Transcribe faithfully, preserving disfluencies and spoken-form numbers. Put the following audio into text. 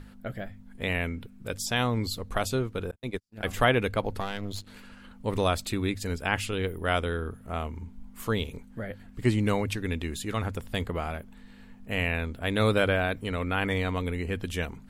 Okay. And that sounds oppressive, but I think it, no. I've tried it a couple times over the last two weeks, and it's actually rather um, freeing. Right. Because you know what you're going to do, so you don't have to think about it. And I know that at you know nine a.m. I'm going to hit the gym.